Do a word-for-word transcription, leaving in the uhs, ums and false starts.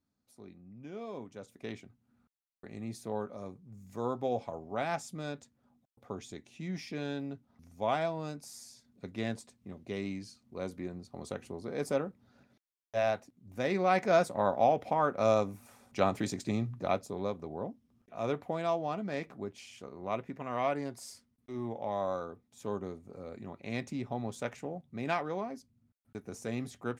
absolutely no justification for any sort of verbal harassment, persecution, violence against, you know, gays, lesbians, homosexuals, et cetera. That they, like us, are all part of John three sixteen, God so loved the world. Other point I want to make, which a lot of people in our audience who are sort of, uh, you know, anti-homosexual may not realize, that the same scripture